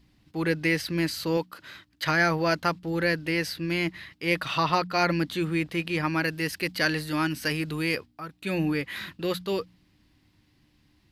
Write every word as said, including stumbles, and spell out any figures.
पूरे देश में शोक छाया हुआ था। पूरे देश में एक हाहाकार मची हुई थी कि हमारे देश के चालीस जवान शहीद हुए और क्यों हुए। दोस्तों